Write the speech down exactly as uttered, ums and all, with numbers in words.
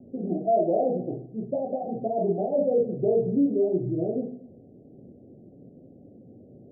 É lógico que está adaptado mais a esses dois milhões de anos